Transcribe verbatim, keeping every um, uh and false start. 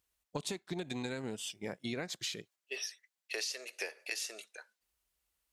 O tek günde dinlenemiyorsun ya. İğrenç bir şey. Kesinlikle, kesinlikle.